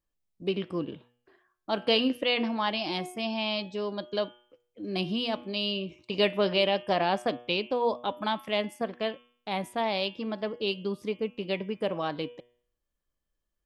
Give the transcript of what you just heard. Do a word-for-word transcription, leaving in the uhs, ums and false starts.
बिल्कुल। और कई फ्रेंड हमारे ऐसे हैं जो मतलब नहीं अपनी टिकट वगैरह करा सकते, तो अपना फ्रेंड सर्कल ऐसा है कि मतलब एक दूसरे की टिकट भी करवा लेते